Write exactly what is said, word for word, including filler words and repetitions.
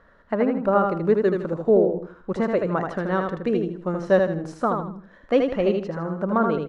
Having bargained with them for the haul, whatever it might turn out to be, for a certain sum, they paid down the money.